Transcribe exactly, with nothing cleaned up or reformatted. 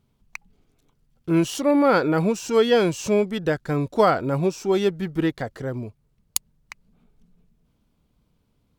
Nsoromma a n'ahosuo yɛ nson bi da kanko a n'ahosuo yɛ bibire kakra mu.